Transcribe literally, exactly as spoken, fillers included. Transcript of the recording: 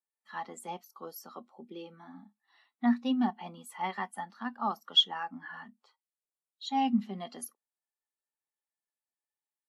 gerade selbst größere Probleme, nachdem er Pennys Heiratsantrag ausgeschlagen hat. Sheldon findet es